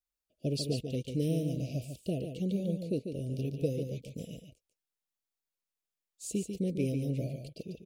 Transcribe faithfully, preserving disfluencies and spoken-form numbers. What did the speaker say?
Har du smärta i knän eller höfter kan du ha en kudde under det böjda knät. Sitt med benen rakt ut.